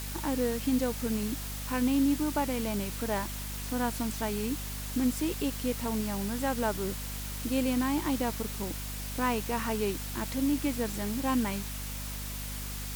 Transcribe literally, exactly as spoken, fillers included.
आरो हिनजावफोरनि फारनैनिबो बादायलायनायफोरा सरासनस्रायै मोनसे एखे थावनियावनो जाब्लाबो गेलेनाय आयदाफोरखौ फ्राय गाहायै आथोननि गेजेरजों राननाय